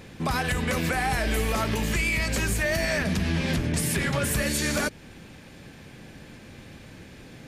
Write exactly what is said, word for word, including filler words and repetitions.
Mário, meu velho, logo vinha dizer, se você tiver